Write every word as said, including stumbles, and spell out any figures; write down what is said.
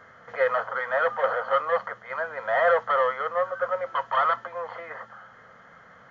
Que nuestro dinero, pues son los que tienen dinero, pero yo no, no tengo ni papá la pinches